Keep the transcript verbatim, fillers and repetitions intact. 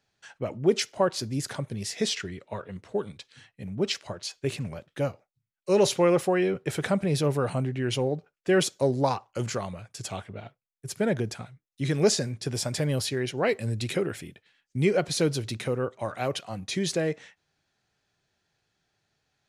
about which parts of these companies' history are important and which parts they can let go. A little spoiler for you, if a company is over one hundred years old, there's a lot of drama to talk about. It's been a good time. You can listen to the Centennial series right in the Decoder feed. New episodes of Decoder are out on Tuesday.